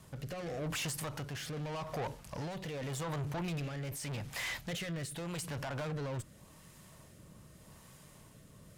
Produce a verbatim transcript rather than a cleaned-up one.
Капиталу общества «Татышлы молоко». Лот реализован по минимальной цене. Начальная стоимость на торгах была